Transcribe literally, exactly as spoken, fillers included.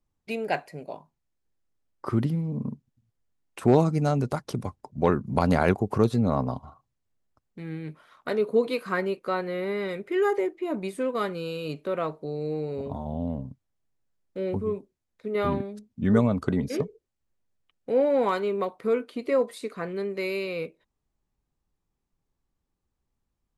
그림 같은 거. 그림 좋아하긴 하는데 딱히 막 뭘 많이 알고 그러지는 않아. 음, 아니, 거기 가니까는 필라델피아 미술관이 있더라고. 어, 어, 거기 그, 그 그냥, 그, 유명한 그림 응? 있어? 어, 아니, 막 별 기대 없이 갔는데,